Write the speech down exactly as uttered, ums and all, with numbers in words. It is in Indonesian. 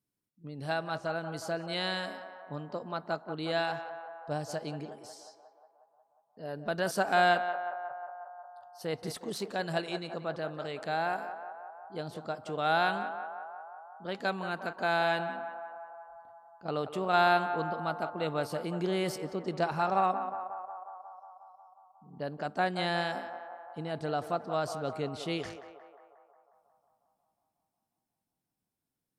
Minha masalan misalnya untuk mata kuliah bahasa Inggris. Dan pada saat saya diskusikan hal ini kepada mereka yang suka curang, mereka mengatakan kalau curang untuk mata kuliah bahasa Inggris itu tidak haram. Dan katanya ini adalah fatwa sebagian syekh.